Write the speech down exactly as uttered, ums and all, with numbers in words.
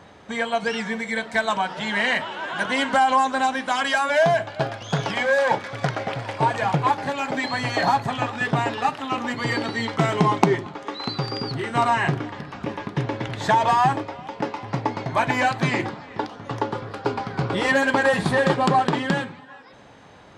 अल्लाह तेरी जिंदगी रखे अल्लाह बाजी में नदीम पहलवान दे नाम दी ताड़ी आवे जियो आजा अख लड़दी पई है हाथ लड़दे पै लत लड़दी पई है नदीम पहलवान दी जींदा रहे शाबाश वडियाती जीवन मेरे शेर बाबा जीवन